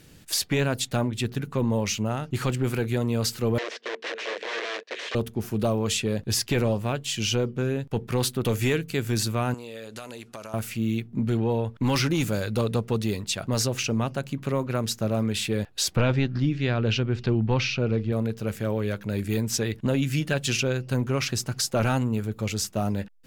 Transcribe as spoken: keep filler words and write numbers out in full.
wspierać tam, gdzie tylko można i choćby w regionie ostrołęckim środków udało się skierować, żeby po prostu to wielkie wyzwanie danej parafii było możliwe do, do podjęcia. Mazowsze ma taki program, staramy się sprawiedliwie, ale żeby w te uboższe regiony trafiało jak najwięcej. No i widać, że ten grosz jest tak starannie wykorzystany.